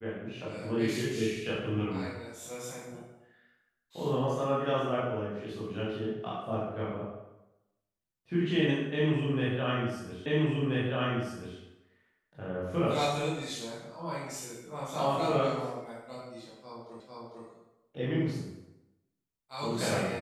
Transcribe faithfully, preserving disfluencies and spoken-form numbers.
Gelmiş Eee, aklıma geçmiş geçmiş. hatırlarım bunu. Aynen, sıra sende. O zaman sana biraz daha kolay bir şey soracağım ki a farkı kapa. Türkiye'nin en uzun nehri hangisidir? En uzun nehri hangisidir? Eee, Fırat Fırat'tır Dicle ama hangisi? Tamam, sana ama Fırat diyorum Fırat. abi ben. Fırat diyeceğim. Tamam bro, tamam bro. Emin misin? Abi Son bir kararın. saniye.